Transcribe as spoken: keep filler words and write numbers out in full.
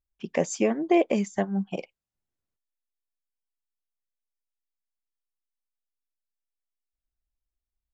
identificación de esa mujer.